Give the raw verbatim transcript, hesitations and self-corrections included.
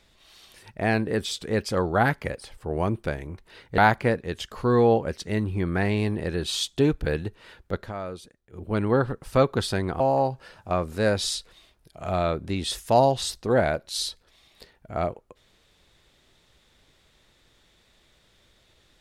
And it's it's a racket, for one thing. It's a racket, it's cruel, it's inhumane, it is stupid, because when we're focusing all of this, uh, these false threats, uh,